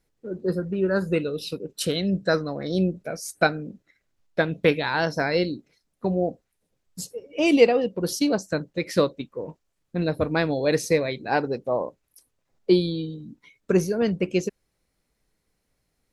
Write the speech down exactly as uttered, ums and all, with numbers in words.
esas vibras de los ochentas, noventas, tan, tan pegadas a él, como él era de por sí bastante exótico en la forma de moverse, bailar, de todo. Y precisamente que ese